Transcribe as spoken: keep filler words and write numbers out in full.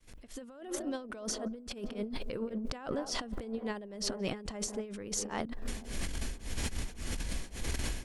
If the vote of the Mill Girls had been taken, it would doubtless have been unanimous on the anti-slavery side.